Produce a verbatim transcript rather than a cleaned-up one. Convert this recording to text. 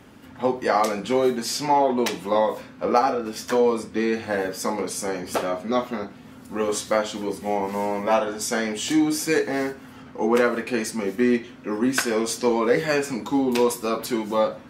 Hope y'all enjoyed this small little vlog. A lot of the stores did have some of the same stuff. Nothing real special was going on. A lot of the same shoes sitting, or whatever the case may be. The resale store, they had some cool little stuff too, but